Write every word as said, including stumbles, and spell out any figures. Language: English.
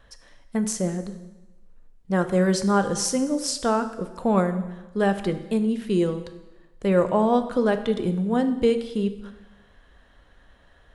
and said, "Now there is not a single stalk of corn left in any field. They are all collected in one big heap